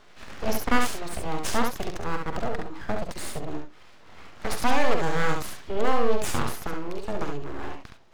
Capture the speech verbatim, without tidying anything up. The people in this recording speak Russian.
Не спрашивая себя, часто ли твоя подруга находит в себе. Постоянно бывает, но не часто, никогда не бывает.